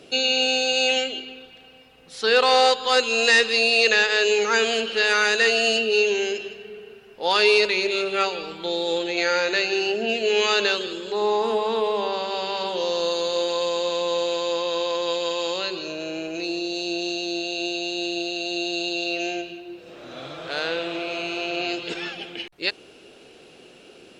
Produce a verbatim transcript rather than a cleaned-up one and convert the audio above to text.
صراط الذين أنعمت عليهم غير المغضوب عليهم ولا الضالين. آمين.